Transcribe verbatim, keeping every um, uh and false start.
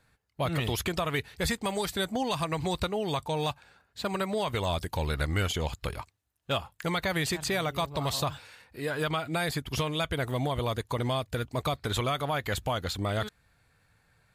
Vaikka niin. tuskin tarvii. Ja sit mä muistin, että mullahan on muuten Ullakolla semmoinen muovilaatikollinen myös johtoja. Joo. Ja mä kävin sit siellä katsomassa, ja, ja mä näin sit, kun se on läpinäkyvä muovilaatikko, niin mä ajattelin, että mä kattelin, se oli aika vaikeassa paikassa. Mä jaks...